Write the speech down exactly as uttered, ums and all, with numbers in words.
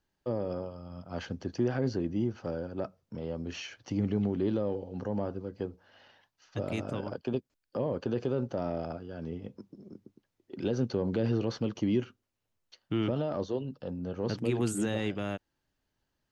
آه، عشان تبتدي حاجة زي دي فلا، هي مش بتيجي من يوم وليلة وعمرها ما هتبقى كده. اكيد طبعا. فكده اه كده كده انت يعني لازم تبقى مجهز راس مال كبير. امم. فانا اظن ان الراس مال هتجيبه الكبير ازاي ده بقى؟